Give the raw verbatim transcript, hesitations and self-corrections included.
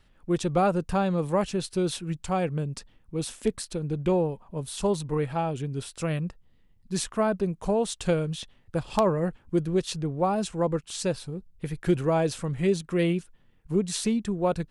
which about the time of Rochester's retirement was fixed on the door of Salisbury House in the Strand, described in coarse terms the horror with which the wise Robert Cecil, if he could rise from his grave, would see to what a